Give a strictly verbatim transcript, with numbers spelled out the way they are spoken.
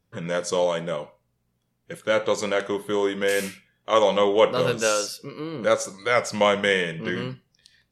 And that's all I know. If that doesn't echo Philly, man, I don't know what Nothing does. does. That's that's my man, dude. Mm-hmm.